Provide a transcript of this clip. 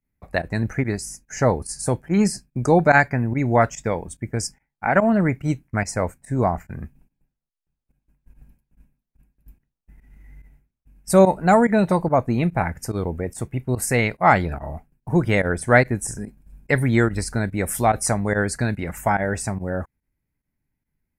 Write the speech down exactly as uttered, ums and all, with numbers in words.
that in the previous shows. So please go back and rewatch those, because I don't want to repeat myself too often. So now we're going to talk about the impacts a little bit. So people say, ah, oh, you know, who cares, right? It's every year just going to be a flood somewhere. It's going to be a fire somewhere.